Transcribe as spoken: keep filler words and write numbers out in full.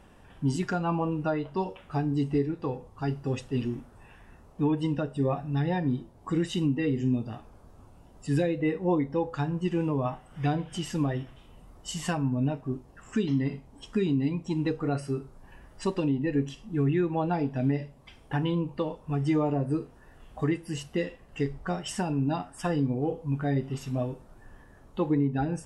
身近な問題と感じていると回答している。老人たちは悩み苦しんでいるのだ。取材で多いと感じるのは団地住まい、資産もなく低い、ね、低い年金で暮らす、外に出る余裕もないため他人と交わらず孤立して結果悲惨な最後を迎えてしまう。特に男性